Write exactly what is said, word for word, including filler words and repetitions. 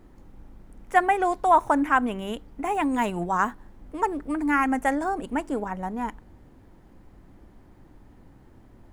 จะไม่รู้ตัวคนทำอย่างนี้ได้ยังไงวะมันมันงานมันจะเริ่มอีกไม่กี่วันแล้วเนี่ย